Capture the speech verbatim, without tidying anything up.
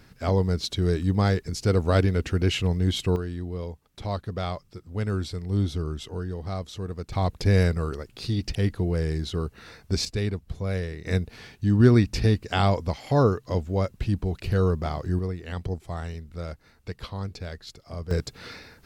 elements to it. You might, instead of writing a traditional news story, you will talk about the winners and losers, or you'll have sort of a top ten or like key takeaways or the state of play. And you really take out the heart of what people care about. You're really amplifying the, the context of it.